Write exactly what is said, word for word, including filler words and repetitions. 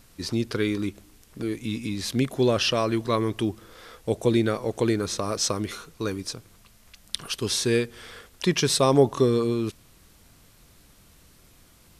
iz Nitre ili iz Mikulaša, ali uglavnom tu okolina, okolina sa, samih Levica. Što se tiče samog